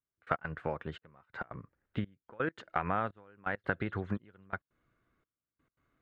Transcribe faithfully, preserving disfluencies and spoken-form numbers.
verantwortlich gemacht haben. Die Goldammer soll Meister Beethoven ihren Mag